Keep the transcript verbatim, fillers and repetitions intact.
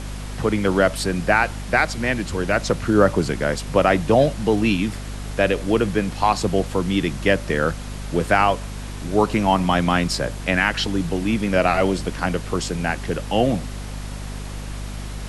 putting the reps in. That that's mandatory. That's a prerequisite, guys. But I don't believe that it would have been possible for me to get there without working on my mindset and actually believing that I was the kind of person that could own